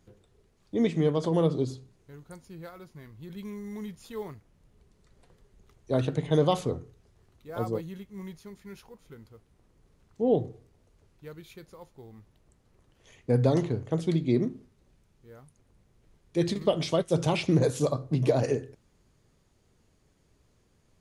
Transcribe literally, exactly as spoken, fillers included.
Nehme ich mir, was auch immer das ist. Ja, du kannst dir hier alles nehmen. Hier liegen Munition. Ja, ich habe ja keine Waffe. Ja, also. Aber hier liegt Munition für eine Schrotflinte. Oh. Die habe ich jetzt aufgehoben. Ja, danke. Kannst du mir die geben? Ja. Der Typ hat ein Schweizer Taschenmesser. Wie geil.